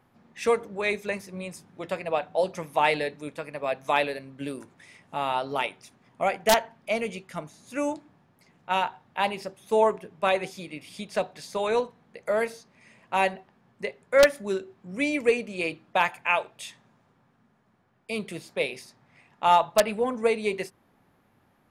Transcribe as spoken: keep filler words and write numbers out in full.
Short wavelengths means we're talking about ultraviolet, we're talking about violet and blue uh, light. All right, that energy comes through uh, and it's absorbed by the heat. It heats up the soil, the earth, and the earth will re-radiate back out into space, uh, but it won't radiate the